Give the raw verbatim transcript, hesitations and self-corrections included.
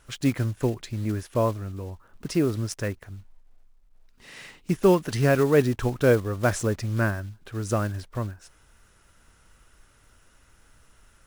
Archdeacon thought he knew his father-in-law, but he was mistaken. He thought that he had already talked over a vacillating man to resign his promise.